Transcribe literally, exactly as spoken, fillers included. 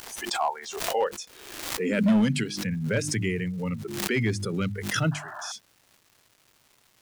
Vitali's report. They had no interest in investigating one of the biggest Olympic countries.